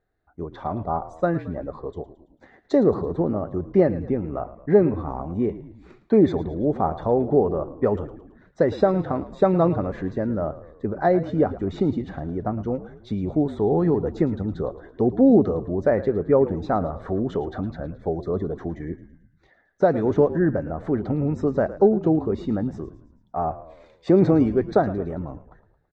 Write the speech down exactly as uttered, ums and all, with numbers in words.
有长达三十年的合作。这个合作呢，就奠定了任何行业对手都无法超过的标准。在相长相当长的时间呢，这个 I T 啊，就是信息产业当中，几乎所有的竞争者都不得不在这个标准下呢俯首称臣，否则就得出局。再比如说，日本呢，富士通公司在欧洲和西门子啊形成一个战略联盟，